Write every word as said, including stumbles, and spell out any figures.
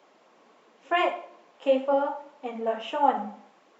Fred Keifer and Lashawn